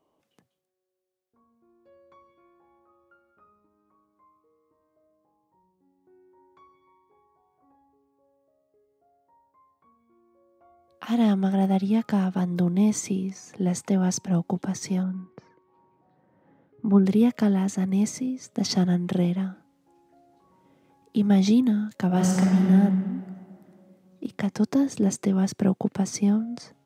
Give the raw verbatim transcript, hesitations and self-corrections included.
Ara m'agradaria que abandonessis les teves preocupacions. Voldria que les anessis deixant enrere. Imagina que vas caminant i que totes les teves preocupacions